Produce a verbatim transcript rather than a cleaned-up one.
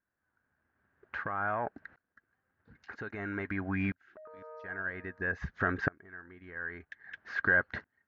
trial. So again, maybe we've, we've generated this from some intermediary script